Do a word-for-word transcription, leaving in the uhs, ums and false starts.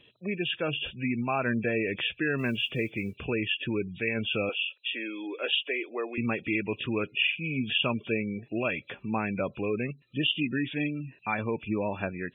We discussed the modern-day experiments taking place to advance us to a state where we might be able to achieve something like mind uploading. This debriefing, I hope you all have your